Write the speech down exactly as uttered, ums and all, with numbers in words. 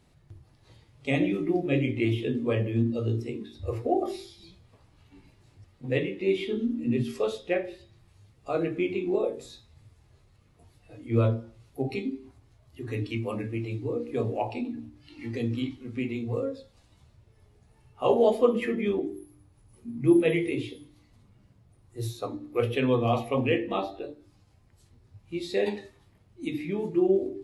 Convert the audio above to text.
Can you do meditation while doing other things? Of course. Meditation in its first steps are repeating words. You are cooking, you can keep on repeating words. You are walking, you can keep repeating words. How often should you do meditation? This some question was asked from Great Master. He said, if you do